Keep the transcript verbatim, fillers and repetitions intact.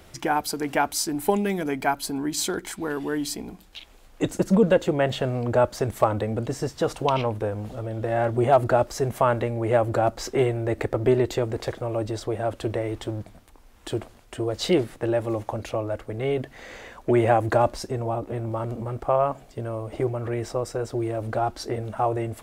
Gaps, are they gaps in funding? Are they gaps in research? Where, where are you seeing them? It's, it's good that you mention gaps in funding, but this is just one of them. I mean, there are, we have gaps in funding, we have gaps in the capability of the technologies we have today to, to, to achieve the level of control that we need. We have gaps in, in man, manpower, you know, human resources. We have gaps in how the inf